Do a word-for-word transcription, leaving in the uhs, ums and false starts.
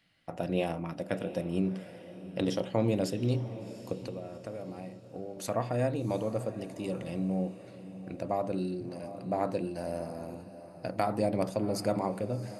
تانية مع دكاترة تانيين اللي شرحهم يناسبني كنت بتابع معاه. وبصراحة يعني الموضوع ده فادني كتير، لأنه أنت بعد ال بعد ال بعد يعني ما تخلص جامعة وكده